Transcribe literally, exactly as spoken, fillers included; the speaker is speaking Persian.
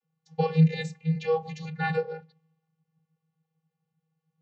با این اسم اینجا وجود ندارد.